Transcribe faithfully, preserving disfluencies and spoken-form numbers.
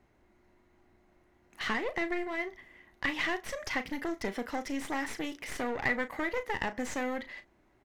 Hi everyone! I had some technical difficulties last week, so I recorded the episode